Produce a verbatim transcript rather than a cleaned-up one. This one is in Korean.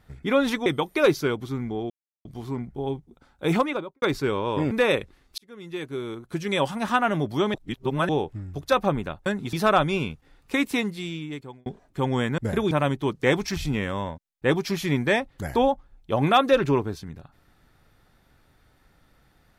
이런 식으로 몇 개가 있어요. 무슨 뭐 무슨 뭐 혐의가 몇 개가 있어요. 음. 근데 지금 이제 그 그 중에 하나는 뭐 무혐의 동안이고 음. 복잡합니다. 이 사람이 케이티엔지의 경우 경우에는 네. 그리고 이 사람이 또 내부 출신이에요. 내부 출신인데 네. 또 영남대를 졸업했습니다.